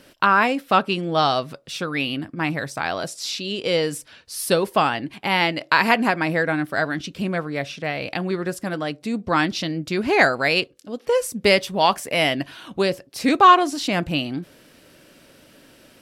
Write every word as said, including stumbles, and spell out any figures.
I fucking love Shireen, my hairstylist. She is so fun. And I hadn't had my hair done in forever. And she came over yesterday and we were just going to like do brunch and do hair, right? Well, this bitch walks in with two bottles of champagne,